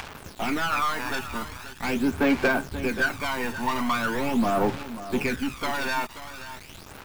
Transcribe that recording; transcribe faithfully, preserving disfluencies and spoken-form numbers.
I'm not Hare Krishna. I just think that, that that guy is one of my role models because he started out